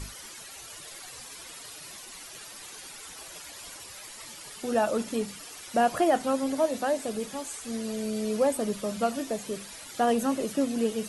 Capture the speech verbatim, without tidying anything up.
Oula, ok. Bah après, il y a plein d'endroits, mais pareil, ça dépend si... Ouais, ça dépend de plein de trucs, parce que, par exemple, est-ce que vous voulez rester